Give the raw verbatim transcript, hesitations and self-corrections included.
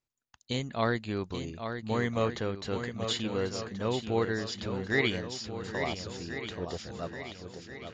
Inarguably, Morimoto took Michiba's "no borders to ingredients" philosophy to a different level.